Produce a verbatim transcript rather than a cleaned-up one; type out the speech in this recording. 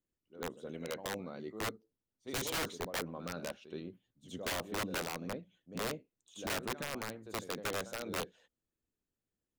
Là, vous allez me répondre à l'écoute. C'est sûr que c'est pas le moment d'acheter du Caulfield le lendemain, mais tu la veux quand même. C'est intéressant de...